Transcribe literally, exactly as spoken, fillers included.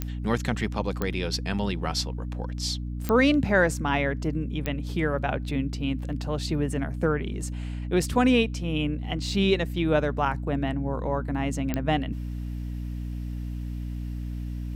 North Country Public Radio's Emily Russell reports. Farine Paris-Meyer didn't even hear about Juneteenth until she was in her thirties. It was twenty eighteen, and she and a few other black women were organizing an event in